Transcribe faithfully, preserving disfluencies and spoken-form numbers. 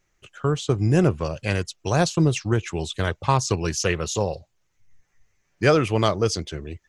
curse of Nineveh and its blasphemous rituals can I possibly save us all? The others will not listen to me,